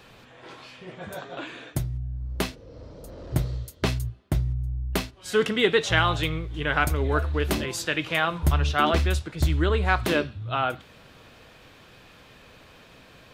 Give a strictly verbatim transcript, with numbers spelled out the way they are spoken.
So it can be a bit challenging, you know, having to work with a Steadicam on a shot like this, because you really have to uh,